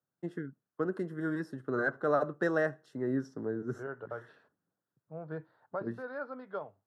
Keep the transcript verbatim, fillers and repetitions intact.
A gente, quando que a gente viu isso? Tipo, na época lá do Pelé tinha isso, mas... Verdade. Vamos ver. Mas beleza, amigão.